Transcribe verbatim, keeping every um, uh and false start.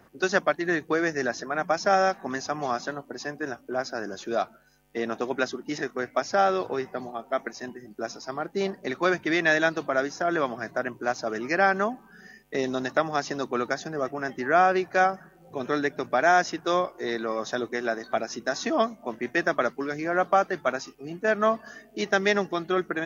Entonces, a partir del jueves de la semana pasada, comenzamos a hacernos presentes en las plazas de la ciudad. Eh, nos tocó Plaza Urquiza el jueves pasado, hoy estamos acá presentes en Plaza San Martín. El jueves que viene, adelanto para avisarle, vamos a estar en Plaza Belgrano, en donde estamos haciendo colocación de vacuna antirrábica, control de ectoparásito, eh, lo, o sea, lo que es la desparasitación, con pipeta para pulgas y garrapatas y parásitos internos, y también un control preventivo